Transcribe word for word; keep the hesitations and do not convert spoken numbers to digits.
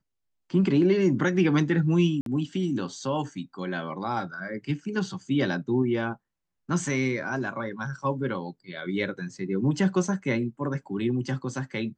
Qué increíble, prácticamente eres muy, muy filosófico, la verdad. ¿Eh? Qué filosofía la tuya. No sé, a la raya, me has dejado pero que abierta, en serio. Muchas cosas que hay por descubrir, muchas cosas que hay